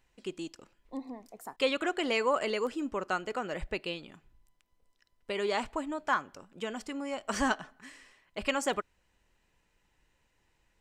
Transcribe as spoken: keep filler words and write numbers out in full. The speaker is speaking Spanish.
chiquitito. Uh-huh, exacto. Que yo creo que el ego, el ego es importante cuando eres pequeño, pero ya después no tanto. Yo no estoy muy... O sea, es que no sé...